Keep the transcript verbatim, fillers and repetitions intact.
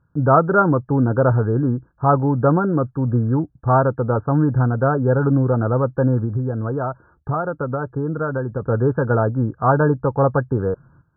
ದಾದ್ರಾ ಮತ್ತು ನಗರ ಹವೇಲಿ ಹಾಗೂ ದಮನ್ ಮತ್ತು ದಿಯು ಭಾರತದ ಸಂವಿಧಾನದ ಎರಡು ನೂರ ನಲವತ್ತನೇ ವಿಧಿಯನ್ವಯ ಭಾರತದ ಕೇಂದ್ರಾಡಳಿತ ಪ್ರದೇಶಗಳಾಗಿ ಆಡಳಿತಕ್ಕೊಳಪಟ್ಟಿವೆ.